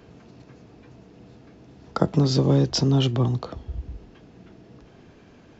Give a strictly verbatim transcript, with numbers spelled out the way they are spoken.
как называется наш банк?